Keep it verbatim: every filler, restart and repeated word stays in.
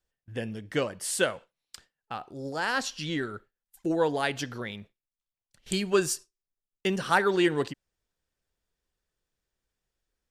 than the good. So uh, last year for Elijah Green, he was entirely in rookie